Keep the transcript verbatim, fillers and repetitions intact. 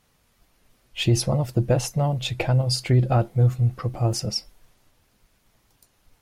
She is one of the best known Chicano street art movement propulsors.